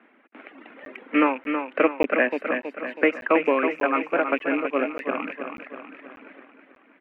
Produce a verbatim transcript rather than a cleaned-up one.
No, no, troppo presto. Space Cowboy stava ancora facendo colazione.